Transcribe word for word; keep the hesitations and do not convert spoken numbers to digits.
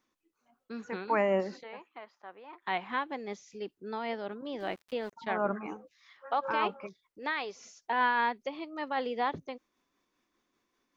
Se Ujú. puede decir. Sí, está bien. I haven't slept. No he dormido. I feel No tired. dormido. Okay. Ah, ok. Nice. Uh, déjenme validar. Tengo